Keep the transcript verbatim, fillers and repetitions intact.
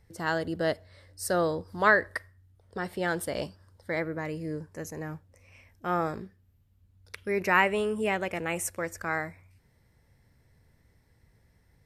brutality. But so Mark, my fiance, for everybody who doesn't know, um, we were driving. He had like a nice sports car.